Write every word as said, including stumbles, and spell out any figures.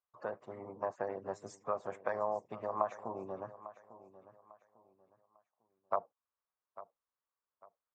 Portanto, nessa, nessas situações pegam a opinião masculina, né? Tá,